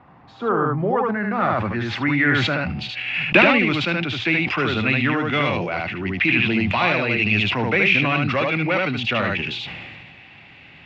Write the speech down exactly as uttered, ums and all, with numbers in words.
served more than enough of his three-year sentence. Downey was sent to state prison a year ago after repeatedly violating his probation on drug and weapons charges.